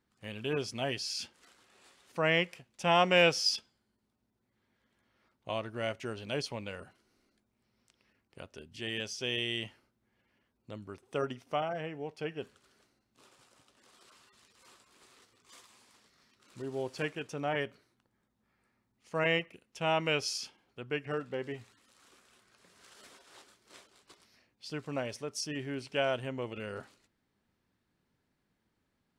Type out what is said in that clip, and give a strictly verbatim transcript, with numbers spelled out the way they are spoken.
And it is nice. Frank Thomas. Autographed jersey. Nice one there. Got the J S A number thirty-five. Hey, we'll take it. We will take it tonight. Frank Thomas. The Big Hurt, baby. Super nice. Let's see who's got him over there.